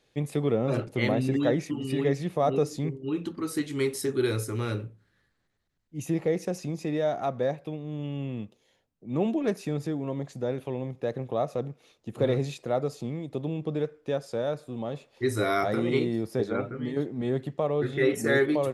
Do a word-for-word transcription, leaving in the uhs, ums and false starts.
de segurança e Mano, tudo é mais. Se ele muito, caísse, se ele caísse muito, de fato muito, assim, muito procedimento de segurança, mano. e se ele caísse assim, seria aberto um. Num boletim, não sei o nome que se dá, ele falou o nome técnico lá, sabe? Que ficaria Aham. registrado assim e todo mundo poderia ter acesso e tudo mais. Aí, Exatamente, ou seja, exatamente. meio, meio que parou Porque aí de. Meio que serve, parou